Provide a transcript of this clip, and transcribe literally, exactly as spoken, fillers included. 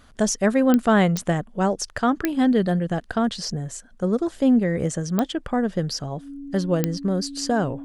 Thus everyone finds that, whilst comprehended under that consciousness, the little finger is as much a part of himself as what is most so.